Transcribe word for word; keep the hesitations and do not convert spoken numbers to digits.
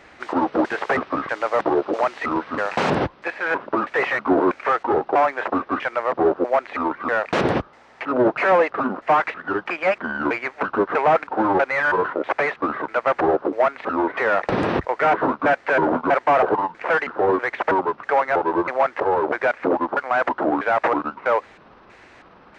Station November one six zero. This is a station for calling the station November one six zero. Charlie Fox Yankee, you've allowed on the inner space November one zero. Oh God, we've got, uh, got about thirty experiments going on at any one time. We've got four different laboratories operating. So